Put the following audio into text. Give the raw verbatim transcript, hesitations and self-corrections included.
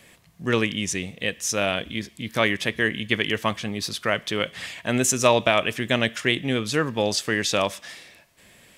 really easy. It's uh, you, you call your ticker, you give it your function, you subscribe to it. And this is all about if you're going to create new observables for yourself,